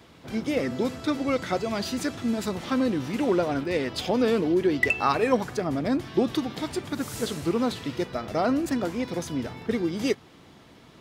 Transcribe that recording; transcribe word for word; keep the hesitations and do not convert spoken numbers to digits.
이게 노트북을 가정한 시제품에서는 화면이 위로 올라가는데 저는 오히려 이게 아래로 확장하면은 노트북 터치패드 크기가 좀 늘어날 수도 있겠다라는 생각이 들었습니다. 그리고 이게